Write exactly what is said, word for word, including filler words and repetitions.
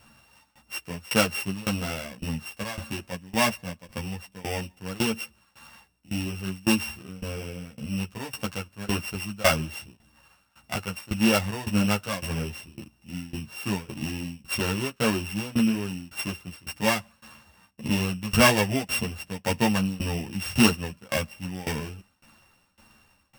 что вся Вселенная им страшна и подвластна, потому что Он Творец, и же здесь э, не просто как Творец созидающий, а как судья грозный наказывающий. И все, и человека, и землю, и все существа и бежало в общем, что потом они ну, исчезнут от его